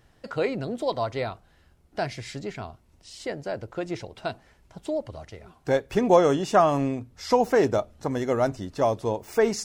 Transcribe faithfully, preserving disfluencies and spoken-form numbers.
可以能做到这样，但是实际上现在的科技手段它做不到这样。对，苹果有一项收费的这么一个软体叫做 Face